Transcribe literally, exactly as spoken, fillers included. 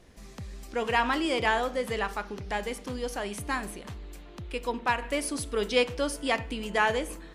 Programa liderado desde la Facultad de Estudios a Distancia, que comparte sus proyectos y actividades